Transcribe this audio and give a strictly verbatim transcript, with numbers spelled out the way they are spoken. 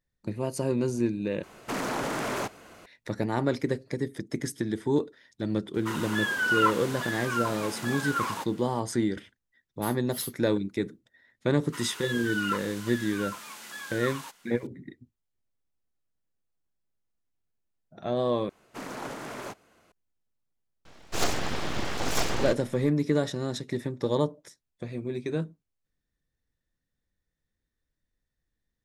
كان في واحد صاحبي منزل، فكان عمل كده كاتب في التكست اللي فوق: لما تقول لما تقول لك انا عايزه سموزي فتطلب لها عصير، وعامل نفسه كلاون كده. فانا كنتش فاهم ال- الفيديو ده، فاهم. اه. لا طب فهمني كده عشان انا شكلي فهمت غلط، فهمولي كده.